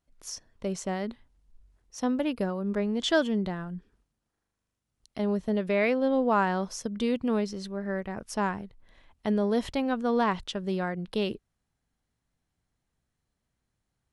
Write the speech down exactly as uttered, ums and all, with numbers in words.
they said. "Somebody go and bring the children down." And within a very little while subdued noises were heard outside, and the lifting of the latch of the yard gate.